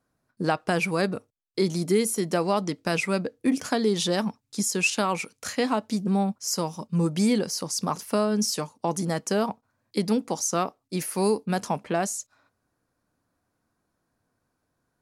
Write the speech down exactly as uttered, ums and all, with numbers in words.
la page web. Et l'idée, c'est d'avoir des pages web ultra légères qui se chargent très rapidement sur mobile, sur smartphone, sur ordinateur. Et donc pour ça, il faut mettre en place